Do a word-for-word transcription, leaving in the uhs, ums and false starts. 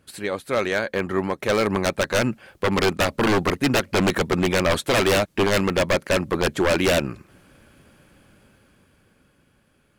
Menteri Australia Andrew McKellar mengatakan pemerintah perlu bertindak demi kepentingan Australia dengan mendapatkan pengecualian.